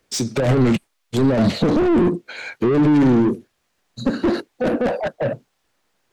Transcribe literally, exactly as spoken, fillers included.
esse término de namoro, ele...